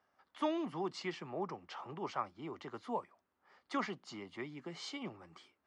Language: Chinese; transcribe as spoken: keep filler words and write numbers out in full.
宗族其实某种程度上也有这个作用，就是解决一个信用问题。